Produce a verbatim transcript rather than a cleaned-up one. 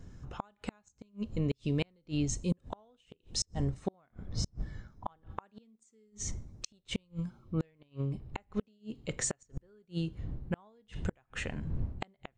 podcasting in the humanities in all shapes and forms, on audiences, teaching, learning, equity, accessibility, knowledge production, and